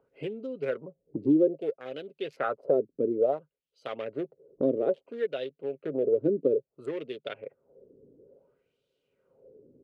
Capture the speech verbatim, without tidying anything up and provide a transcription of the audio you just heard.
हिंदू धर्म जीवन के आनंद के साथ साथ परिवार, सामाजिक और राष्ट्रीय दायित्वों के निर्वहन पर जोर देता है।